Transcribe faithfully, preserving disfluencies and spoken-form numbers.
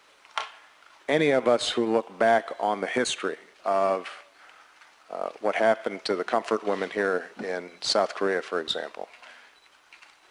Any of us who look back on the history of uh, what happened to the comfort women here in South Korea, for example,